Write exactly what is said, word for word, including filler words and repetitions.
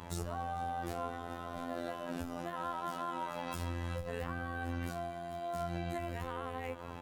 Solo la luna racconterai